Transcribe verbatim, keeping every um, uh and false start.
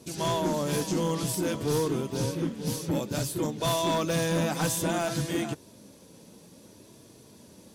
ماه جون سپرده با دست دنبال حسن میگه